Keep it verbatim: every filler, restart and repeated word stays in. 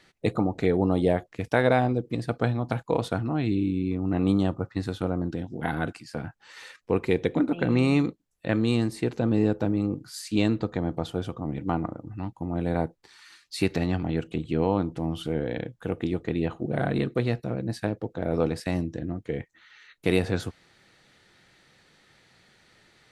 Es como que uno ya que está grande piensa pues en otras cosas, ¿no? Y una niña pues piensa solamente en jugar quizás. Porque te cuento que a Sí. mí, a mí en cierta medida también siento que me pasó eso con mi hermano, digamos, ¿no? Como él era siete años mayor que yo, entonces creo que yo quería jugar y él pues ya estaba en esa época de adolescente, ¿no? Que quería hacer sus